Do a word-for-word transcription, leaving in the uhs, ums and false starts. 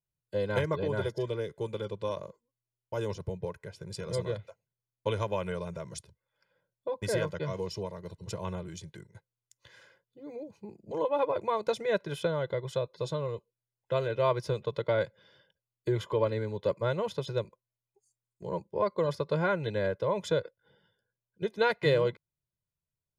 Ei nähty, ei mä kuuntelin, ei kuuntelin, kuuntelin tota Pajonsepon podcastia, niin siellä okay. sanoi, että oli havainnut jotain tämmöistä. Okay, niin sieltä okay. kaivoin suoraan katsoa tämmöisen analyysin tyngän. Juu, mulla on vähän vaikka, mä oon tässä miettinyt sen aikaa, kun sä oot tota sanonut, Daniel Davidson on totta kai yksi kova nimi, mutta mä en nosta sitä, mun on pakko nostaa toi Hänninen, että onko se, nyt näkee oikein,